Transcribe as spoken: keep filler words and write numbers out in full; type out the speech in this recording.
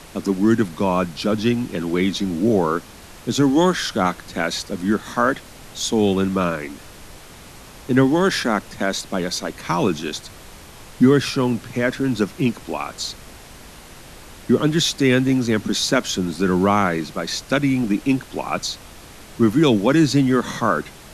of the Word of God judging and waging war is a Rorschach test of your heart, soul, and mind. In a Rorschach test by a psychologist, you are shown patterns of ink blots. Your understandings and perceptions that arise by studying the ink blots reveal what is in your heart